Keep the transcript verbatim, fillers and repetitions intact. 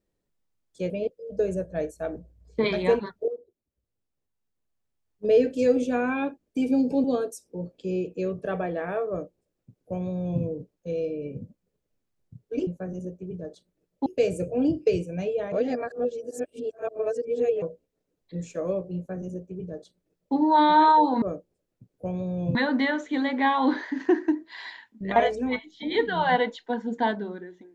que é bem dois atrás, sabe? Sei, Aquele aham. meio que eu já tive um pulo antes, porque eu trabalhava com é, lim- fazer as atividades. Limpeza, com limpeza, né? E aí, olha, mais hoje a loja de Jair, no shopping, fazer as atividades. Mas Uau! eu, com, Meu Deus, que legal! Era mas não, divertido ou era tipo assustador, assim?